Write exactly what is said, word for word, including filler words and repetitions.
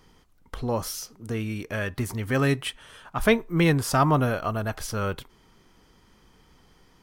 plus the uh, Disney Village. I think me and Sam on a on an episode